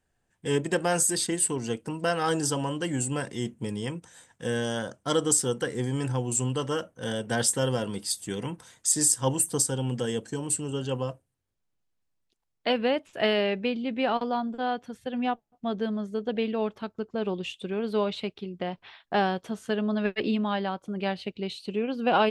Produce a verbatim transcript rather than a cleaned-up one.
Ee, bir de ben size şey soracaktım. Ben aynı zamanda yüzme eğitmeniyim. Ee, Arada sırada evimin havuzunda da e, dersler vermek istiyorum. Siz havuz tasarımı da yapıyor musunuz acaba? Evet, e, belli bir alanda tasarım yapmadığımızda da belli ortaklıklar oluşturuyoruz. O şekilde e, tasarımını ve imalatını gerçekleştiriyoruz ve